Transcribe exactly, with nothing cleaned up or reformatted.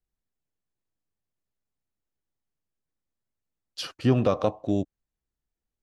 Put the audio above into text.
비용도 아깝고